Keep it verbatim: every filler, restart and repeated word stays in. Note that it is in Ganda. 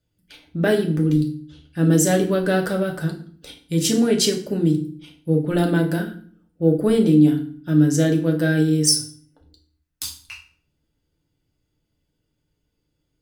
Bayibuli, amazaalibwa ga Kabaka, ekimu eky'ekkumi, okulamaga, okwenenya amazaalibwa ga Yesu.